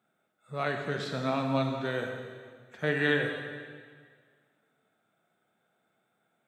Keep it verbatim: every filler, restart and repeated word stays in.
like Krishna মধ্যে থেকে